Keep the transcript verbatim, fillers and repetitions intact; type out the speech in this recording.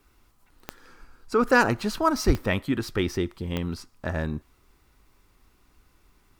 So with that, I just want to say thank you to Space Ape Games and